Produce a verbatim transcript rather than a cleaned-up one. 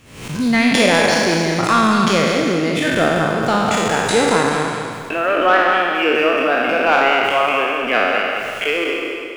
ညှိနှိုင်းခဲ့တာလည်းဒီနေ့မအောင်ခဲ့တယ်လို့လည်းလွှတ်တော်တော်ဦးသောသူကပြောပါတယ်ကျွန်တော်တို့ line ပြီးတော့ဒီဘက်ကလည်းသွားလို့ကြတယ်